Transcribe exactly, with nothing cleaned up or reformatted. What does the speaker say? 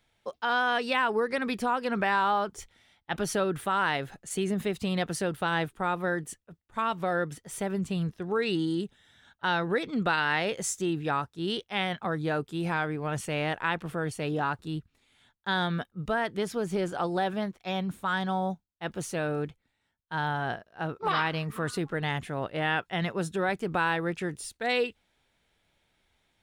Uh, yeah, we're going to be talking about episode five, season fifteen, episode five, Proverbs, Proverbs seventeen three, uh, written by Steve Yockey, and or Yoki, however you want to say it. I prefer to say Yockey. Um, but this was his eleventh and final episode uh, of writing for Supernatural. Yeah, and it was directed by Richard Speight.